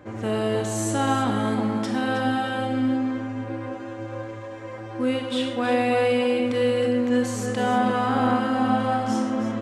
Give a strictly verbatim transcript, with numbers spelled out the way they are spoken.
The sun turned. Which way did the stars